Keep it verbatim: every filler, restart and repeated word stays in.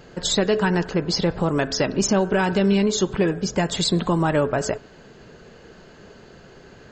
შედეგ განათლების რეფორმებზე, ისაუბრა ადამიანის უფლებების დაცვის მდგომარეობაზე.